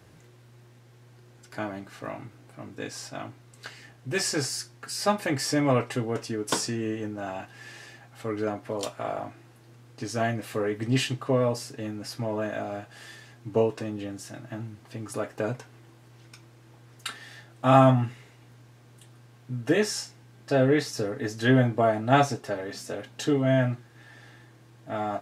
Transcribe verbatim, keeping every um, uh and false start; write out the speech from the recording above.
coming from from this. Um, this is something similar to what you would see in, uh, for example, uh, design for ignition coils in small uh, boat engines and, and things like that. Um, this thyristor is driven by another thyristor, two N